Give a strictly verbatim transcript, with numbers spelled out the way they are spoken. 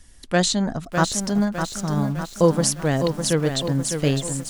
Expression of obstinate calm overspread Sir Richmond's face.